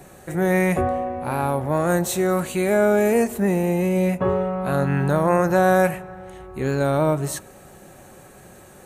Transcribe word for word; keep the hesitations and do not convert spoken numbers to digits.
Me, I want you here with me. I know that your love is